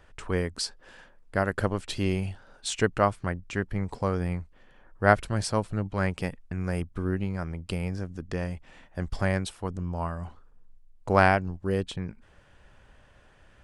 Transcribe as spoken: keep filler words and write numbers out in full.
twigs, got a cup of tea, stripped off my dripping clothing, wrapped myself in a blanket, and lay brooding on the gains of the day and plans for the morrow, glad and rich and